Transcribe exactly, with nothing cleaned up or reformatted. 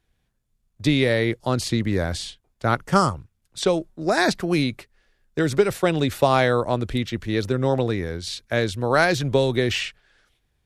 D A on C B S dot com. So last week, there was a bit of friendly fire on the P G P, as there normally is, as Mraz and Bogusch